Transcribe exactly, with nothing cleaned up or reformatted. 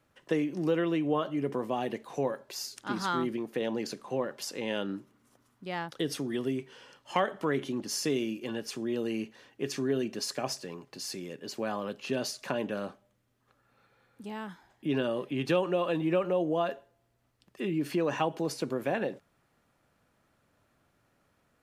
They literally want you to provide a corpse, these uh-huh. grieving families a corpse. And yeah, it's really heartbreaking to see. And it's really, it's really disgusting to see it as well. And it just kind of, yeah, you know, you don't know, and you don't know what, you feel helpless to prevent it.